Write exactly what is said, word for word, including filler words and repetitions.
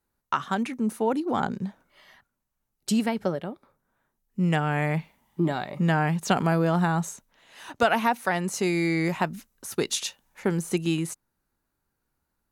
one hundred forty-one. Do you vape a little? No. No. No, it's not my wheelhouse. But I have friends who have switched from ciggies.